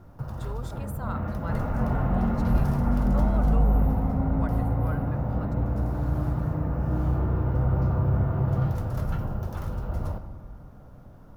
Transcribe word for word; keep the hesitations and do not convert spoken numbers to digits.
जोश के साथ हमारे no know what if world में बहुत